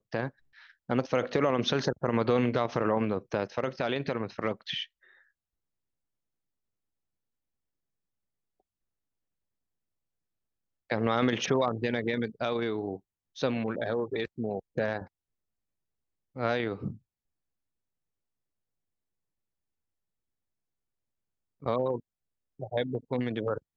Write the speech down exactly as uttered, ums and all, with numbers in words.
بتاع. انا اتفرجت له على مسلسل في رمضان، جعفر العمدة بتاع. اتفرجت عليه انت ولا ما اتفرجتش؟ كان عامل شو عندنا جامد قوي، وسموا القهوة باسمه وبتاع. ايوه. اه، بحب الكوميدي برضه.